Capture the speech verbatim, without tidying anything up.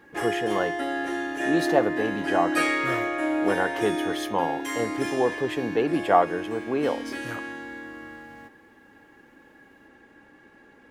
pushing, like, we used to have a baby jogger right. when our kids were small, and people were pushing baby joggers with wheels. Yeah.